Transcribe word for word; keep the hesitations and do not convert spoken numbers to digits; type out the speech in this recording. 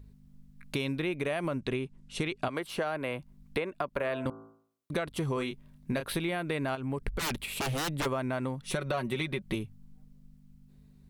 ਕੇਂਦਰੀ ਗ੍ਰਹਿ ਮੰਤਰੀ ਸ਼੍ਰੀ ਅਮਿਤ ਸ਼ਾਹ ਨੇ ਤਿੰਨ ਅਪ੍ਰੈਲ ਨੂੰ ਛੱਤੀਸਗੜ੍ਹ 'ਚ ਹੋਈ ਨਕਸਲੀਆਂ ਦੇ ਨਾਲ ਮੁੱਠਭੇੜ 'ਚ ਸ਼ਹੀਦ ਜਵਾਨਾਂ ਨੂੰ ਸ਼ਰਧਾਂਜਲੀ ਦਿੱਤੀ।